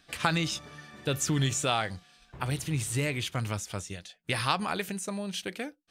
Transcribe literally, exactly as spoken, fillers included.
kann ich dazu nicht sagen. Aber jetzt bin ich sehr gespannt, was passiert. Wir haben alle Finstermondstücke.